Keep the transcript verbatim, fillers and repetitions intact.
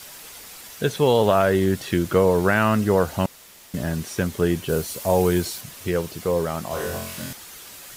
This will allow you to go around your home and simply just always be able to go around all your home.